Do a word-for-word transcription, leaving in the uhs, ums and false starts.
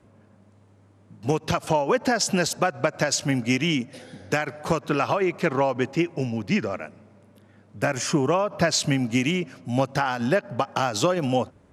متفاوت است نسبت به تصمیم گیری در کتله هایی که رابطه عمودی دارند. در شورا تصمیم گیری متعلق به اعضای